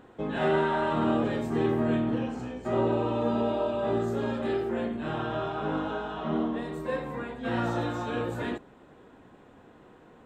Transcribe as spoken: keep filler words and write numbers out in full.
Now it's different, yes, it's all so different now. It's different, yes, it's different.